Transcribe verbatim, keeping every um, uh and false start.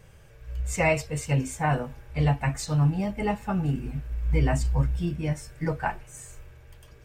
Se ha especializado en la taxonomía de la familia de las orquídeas locales.